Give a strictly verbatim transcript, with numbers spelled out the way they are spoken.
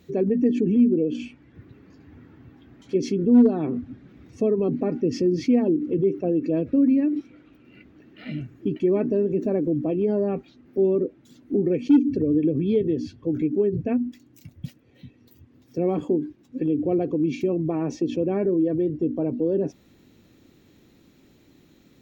Talmente sus libros, que sin duda forman parte esencial en esta declaratoria y que va a tener que estar acompañada por un registro de los bienes con que cuenta, trabajo en el cual la comisión va a asesorar, obviamente, para poder hacer